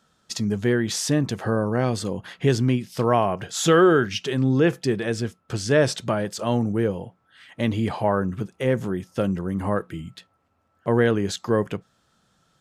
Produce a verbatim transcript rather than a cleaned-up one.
Tasting the very scent of her arousal, his meat throbbed, surged, and lifted as if possessed by its own will, and he hardened with every thundering heartbeat. Aurelius groped a